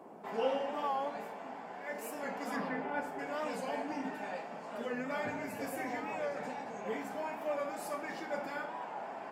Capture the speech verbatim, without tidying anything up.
Hold on. Excellent position. Espinal's en route to a unanimous decision here. He's going for another submission attempt.